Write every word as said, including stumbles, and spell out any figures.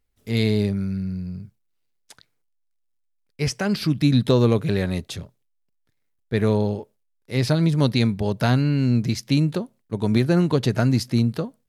Eh, es tan sutil todo lo que le han hecho, pero es al mismo tiempo tan distinto, lo convierte en un coche tan distinto